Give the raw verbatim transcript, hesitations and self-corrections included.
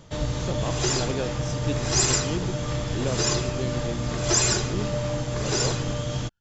Ça marche, là regarde, cité disponible, là vous avez une réunion disponible, d'accord.